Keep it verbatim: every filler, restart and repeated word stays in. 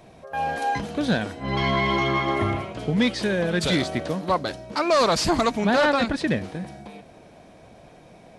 Cos'è? Un mix registico? Cioè, vabbè, allora siamo alla puntata... Ma era il precedente?